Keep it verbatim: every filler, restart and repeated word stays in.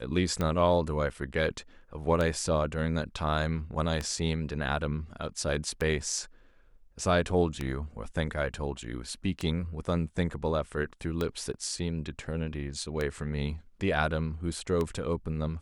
At least not all do I forget of what I saw during that time when I seemed an atom outside space. As I told you, or think I told you, speaking with unthinkable effort through lips that seemed eternities away from me, the atom who strove to open them